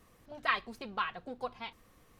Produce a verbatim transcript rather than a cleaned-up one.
มึงจ่ายกูสิบบาทแล้วกูกดแฮะ